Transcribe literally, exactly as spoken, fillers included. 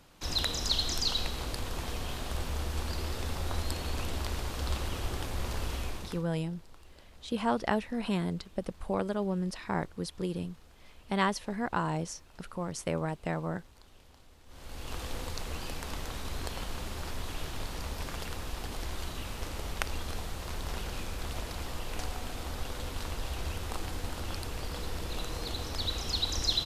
Thank you, William. She held out her hand, but the poor little woman's heart was bleeding, and as for her eyes, of course they were at their work.